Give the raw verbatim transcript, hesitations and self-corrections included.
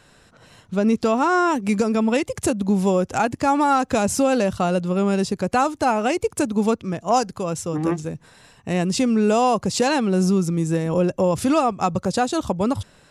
ואני תוהה, גם, גם ראיתי קצת תגובות, עד כמה כעסו עליך על הדברים האלה שכתבת, ראיתי קצת תגובות מאוד כועסות mm-hmm. על זה. אנשים לא, קשה להם לזוז מזה, או, או אפילו הבקשה שלך, בוא נחשוב,